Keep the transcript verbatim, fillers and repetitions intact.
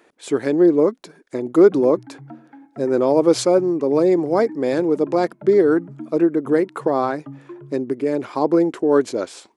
Sir Henry looked, and Good looked, and then all of a sudden the lame white man with a black beard uttered a great cry and began hobbling towards us.